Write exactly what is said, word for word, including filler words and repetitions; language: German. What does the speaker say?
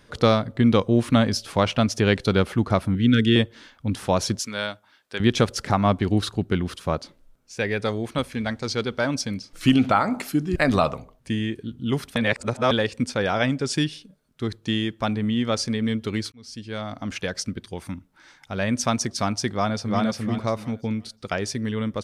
Doktor Günter Ofner ist Vorstandsdirektor der Flughafen Wien A G und Vorsitzender der Wirtschaftskammer Berufsgruppe Luftfahrt. Sehr geehrter Herr Ofner, vielen Dank, dass Sie heute bei uns sind. Vielen Dank für die Einladung. Die Luftfahrt hat die leichten zwei Jahre hinter sich. Durch die Pandemie war sie neben dem Tourismus sicher am stärksten betroffen. Allein zwanzig zwanzig waren es am Wiener Flughafen rund dreißig Millionen Passagiere.